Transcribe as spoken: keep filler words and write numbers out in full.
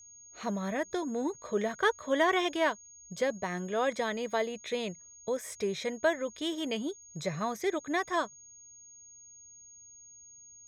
हमारा तो मुँह खुला का खुला रह गया जब बैंगलोर जाने वाली ट्रेन उस स्टेशन पर रुकी ही नहीं जहाँ उसे रुकना था।